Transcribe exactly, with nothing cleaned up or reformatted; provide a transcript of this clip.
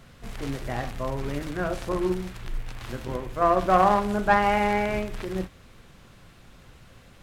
and the tadpole in the pool, the bullfrog on the bank, and the